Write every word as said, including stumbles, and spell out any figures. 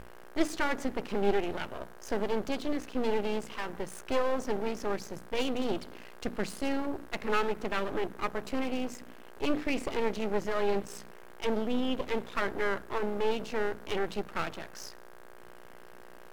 This starts at the community level, so that Indigenous communities have the skills and resources they need to pursue economic development opportunities, increase energy resilience, and lead and partner on major energy projects.